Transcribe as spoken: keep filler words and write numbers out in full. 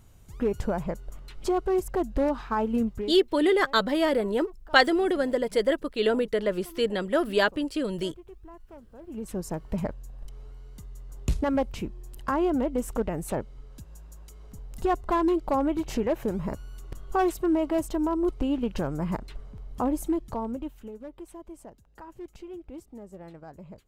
ఈ పులుల అభయారణ్యం పదమూడు వందల చదరపు కిలోమీటర్ల విస్తీర్ణంలో వ్యాపించి ఉంది. Number three, I am a disco dancer. ये अपकमिंग कॉमेडी थ्रिलर फिल्म है और इसमें mega star Mammootty lead role में है और इसमें कॉमेडी फ्लेवर के साथ ही साथ काफी थ्रिलिंग ट्विस्ट नजर आने वाले हैं.